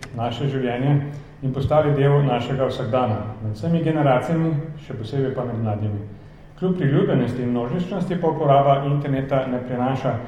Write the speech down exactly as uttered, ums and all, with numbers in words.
naše življenje in postali del našega vsakdana, med vsemi generacijami, še posebej pa med mladimi. Kljub priljubljenosti in množičnosti pa uporaba interneta ne prinaša